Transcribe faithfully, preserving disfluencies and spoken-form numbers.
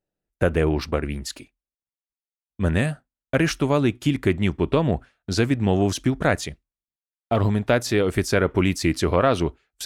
Тадеуш Барвінський. Мене арештували кілька днів по тому за відмову в співпраці. Аргументація офіцера поліції цього разу